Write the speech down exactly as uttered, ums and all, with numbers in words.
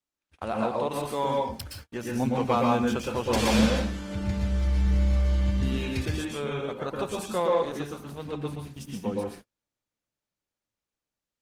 ale autorsko jest zmontowany, przetworzony. I chcieliśmy, akurat to wszystko jest dostępne do muzyki Beastie Boys.